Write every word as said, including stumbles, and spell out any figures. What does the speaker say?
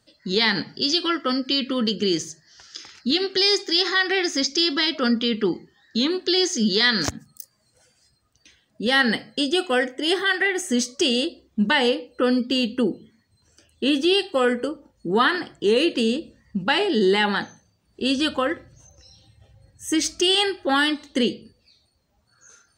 n is equal to twenty-two degrees. Implies three hundred sixty by twenty-two. Implies n. n is equal to three hundred sixty by twenty-two is equal to one hundred eighty by eleven is equal to sixteen point three.